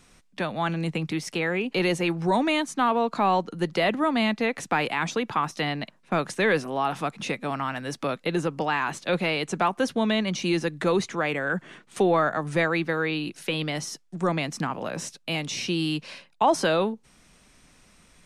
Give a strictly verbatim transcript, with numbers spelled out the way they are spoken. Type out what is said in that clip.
don't want anything too scary. It is a romance novel called The Dead Romantics by Ashley Poston. Folks, there is a lot of fucking shit going on in this book. It is a blast. Okay, it's about this woman, and she is a ghostwriter for a very, very famous romance novelist. And she also